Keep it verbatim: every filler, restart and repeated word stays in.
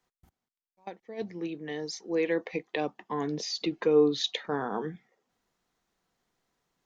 Gottfried Leibniz later picked up on Stuco's term.